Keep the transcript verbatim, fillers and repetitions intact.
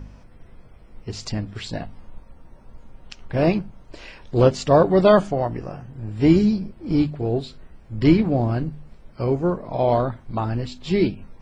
is ten percent. Okay? Let's start with our formula. V equals D one over R minus G.